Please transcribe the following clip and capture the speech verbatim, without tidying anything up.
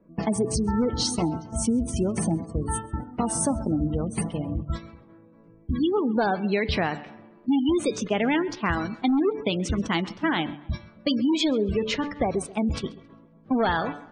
as its rich scent soothes your senses while softening your skin. You love your truck. You use it to get around town and move things from time to time, but usually your truck bed is empty. Well,